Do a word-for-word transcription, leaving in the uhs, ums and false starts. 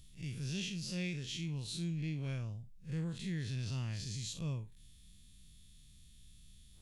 The physicians say that she will soon be well. There were tears in his eyes as he spoke.